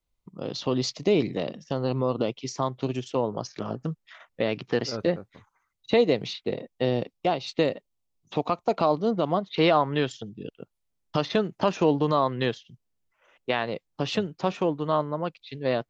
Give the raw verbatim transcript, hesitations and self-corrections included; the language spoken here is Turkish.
e, solisti değil de sanırım oradaki santurcusu olması lazım veya Evet, gitaristi. evet. Şey demişti, e, ya işte sokakta kaldığın zaman şeyi anlıyorsun diyordu. Taşın taş olduğunu anlıyorsun. Yani Evet. taşın taş olduğunu anlamak için veya